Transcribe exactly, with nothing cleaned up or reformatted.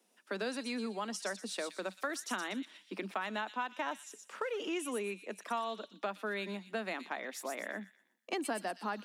For those of you who want to start the show for the first time, you can find that podcast pretty easily. It's called Buffering the Vampire Slayer. Inside that podcast,